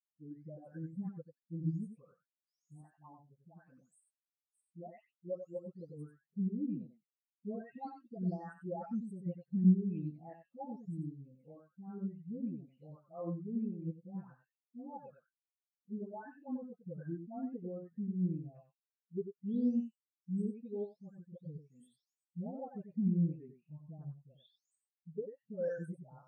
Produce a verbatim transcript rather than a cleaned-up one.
We got to remember the Eucharist, not all the sacraments. Next, let's look at the word communion. When it comes to Mass, we often think of communion as Holy Communion, or common union, or our union with God. However, in the last one of the prayer, we find the word communio, which means mutual participation, more like a community or fellowship. This prayer is about